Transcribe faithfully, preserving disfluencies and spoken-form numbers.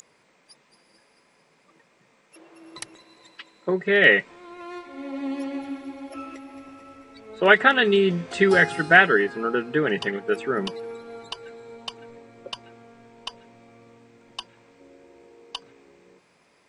Okay. So I kind of need two extra batteries in order to do anything with this room.